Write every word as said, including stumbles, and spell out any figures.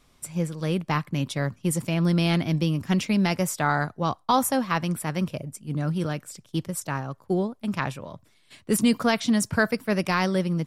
his laid-back nature. He's a family man, and being a country megastar while also having seven kids, you know he likes to keep his style cool and casual. This new collection is perfect for the guy living the